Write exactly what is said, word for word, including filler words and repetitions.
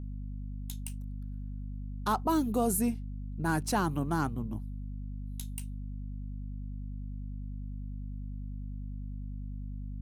Akpa Ngozi na-acha anụnụ anụnụ.